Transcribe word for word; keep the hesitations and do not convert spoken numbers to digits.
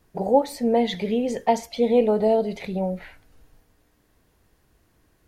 Grosses mèches grises aspiraient l'odeur du triomphe.